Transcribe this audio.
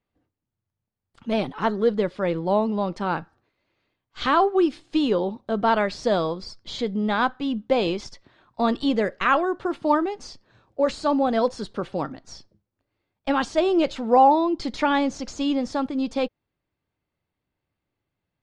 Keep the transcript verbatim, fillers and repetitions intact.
Man, I lived there for a long, long time. How we feel about ourselves should not be based on either our performance or someone else's performance. Am I saying it's wrong to try and succeed in something you take?